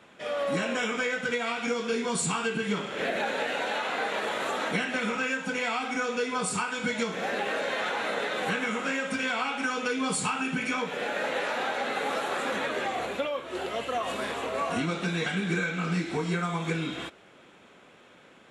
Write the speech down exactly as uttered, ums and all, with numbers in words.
എന്റെ ഹൃദയത്തിലെ ആഗ്രഹം ദൈവം സാധിപ്പിക്കും. എന്റെ ഹൃദയത്തിലെ ആഗ്രഹം ദൈവം സാധിപ്പിക്കും. എന്റെ ഹൃദയത്തിലെ ആഗ്രഹം ദൈവം സാധിപ്പിക്കും. ദൈവത്തിന്റെ അനുഗ്രഹങ്ങൾ നീ കൊയ്യണമെങ്കിൽ